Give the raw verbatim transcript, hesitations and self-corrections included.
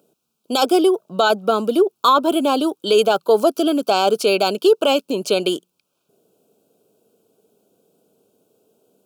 నగలు, బాత్ బాంబులు, ఆభరణాలు లేదా కొవ్వొత్తులను తయారు చేయడానికి ప్రయత్నించండి.